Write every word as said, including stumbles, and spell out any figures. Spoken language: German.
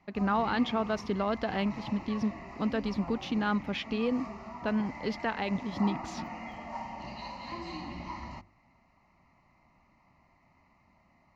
genau anschaut, was die Leute eigentlich mit diesem, unter diesem Gucci-Namen verstehen, dann ist da eigentlich nichts.